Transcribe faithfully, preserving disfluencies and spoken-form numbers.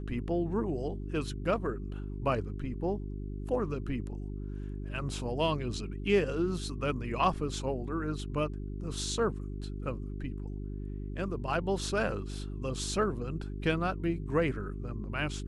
People rule is governed by the people, for the people. And so long as it is, then the office holder is but the servant of the people. And the Bible says the servant cannot be greater than the master.